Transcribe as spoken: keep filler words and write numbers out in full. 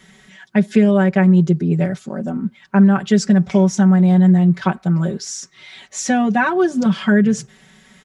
I feel like I need to be there for them. I'm not just going to pull someone in and then cut them loose. So that was the hardest